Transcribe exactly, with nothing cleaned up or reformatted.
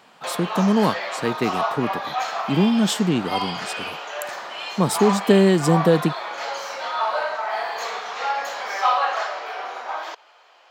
そういったものは最低限取るとか、いろんな種類があるんですけど、まあ総じて全体的